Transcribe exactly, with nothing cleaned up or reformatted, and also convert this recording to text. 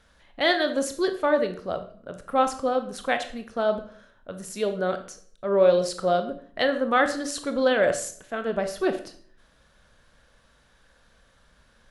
And of the Split Farthing Club, of the Cross Club, the Scratchpenny Club, of the Sealed Knot, a Royalist club, and of the Martinus Scribbularis, founded by Swift.